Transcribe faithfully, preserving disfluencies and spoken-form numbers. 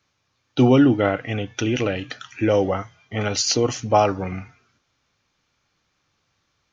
Tuvo lugar en el Clear Lake, Iowa, en el Surf Ballroom.